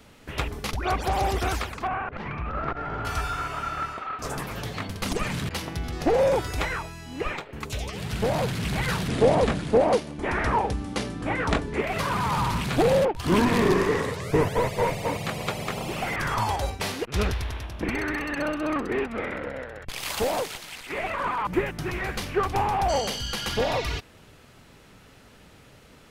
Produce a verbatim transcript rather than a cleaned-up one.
The boulder's back! The spirit of the river! Get the extra ball!